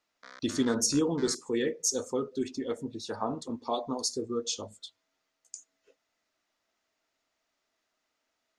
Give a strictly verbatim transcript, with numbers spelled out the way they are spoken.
Die Finanzierung des Projekts erfolgt durch die öffentliche Hand und Partner aus der Wirtschaft.